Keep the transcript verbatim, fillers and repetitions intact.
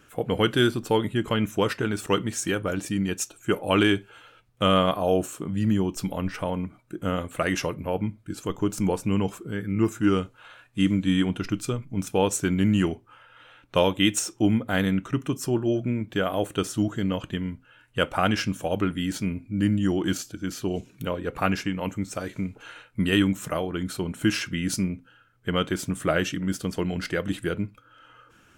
Ich habe mir heute sozusagen hier kann ich vorstellen, es freut mich sehr, weil sie ihn jetzt für alle äh, auf Vimeo zum Anschauen äh, freigeschalten haben. Bis vor kurzem war es nur noch äh, nur für eben die Unterstützer, und zwar Seninio. Da geht es um einen Kryptozoologen, der auf der Suche nach dem japanischen Fabelwesen Ninjo ist. Das ist so, ja, japanische, in Anführungszeichen, Meerjungfrau oder so ein Fischwesen. Wenn man dessen Fleisch eben isst, dann soll man unsterblich werden.